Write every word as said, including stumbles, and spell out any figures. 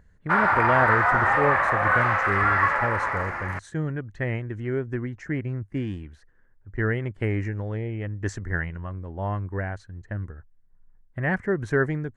He went up the ladder to the forks of the gum tree with his telescope, and soon obtained a view of the retreating thieves, appearing occasionally and disappearing among the long grass and timber. And after observing the